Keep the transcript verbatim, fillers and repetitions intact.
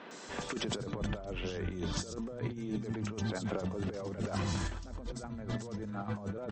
Čuće reportaže iz Srba i izbjegličkog centra kod Beograda. Nakon sedamnaest godina od rata